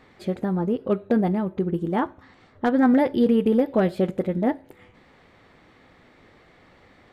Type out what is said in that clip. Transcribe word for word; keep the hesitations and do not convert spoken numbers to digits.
കുഴച്ചെടുത്താൽ മതി, ഒട്ടും തന്നെ ഒട്ടി പിടിക്കില്ല. അപ്പോൾ നമ്മൾ ഈ രീതിയിൽ കുഴച്ചെടുത്തിട്ടുണ്ട്.